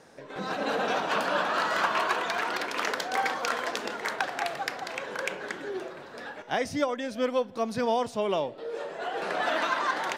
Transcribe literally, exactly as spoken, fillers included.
ऐसी ऑडियंस मेरे को कम से कम और सौ लाओ।